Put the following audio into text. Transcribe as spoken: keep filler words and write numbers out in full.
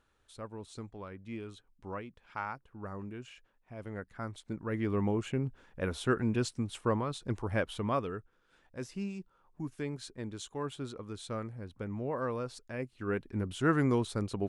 Several simple ideas: bright, hot, roundish, having a constant regular motion at a certain distance from us, and perhaps some other, as he who thinks and discourses of the sun has been more or less accurate in observing those sensible